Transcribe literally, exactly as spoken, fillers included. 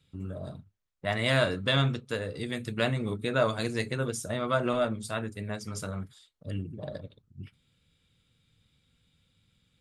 ال- يعني هي دايما بت ايفنت بلاننج وكده او حاجات زي كده، بس قايمه بقى اللي هو مساعده الناس مثلا.